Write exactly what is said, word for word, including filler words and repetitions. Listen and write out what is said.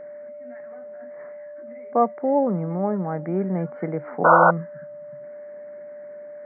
пополни мой мобильный телефон